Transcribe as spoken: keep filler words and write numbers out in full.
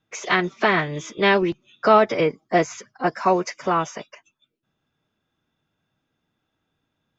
critics and fans now regard it as a cult classic.